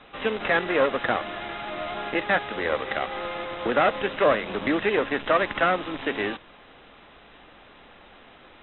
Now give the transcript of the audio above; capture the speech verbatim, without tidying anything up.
can be overcome. It has to be overcome without destroying the beauty of historic towns and cities.